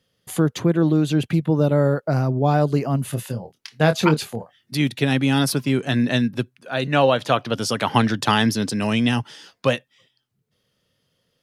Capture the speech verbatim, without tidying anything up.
for Twitter losers, people that are uh, wildly unfulfilled. That's who it's for. Dude, can I be honest with you? And and the I know I've talked about this like a hundred times and it's annoying now, but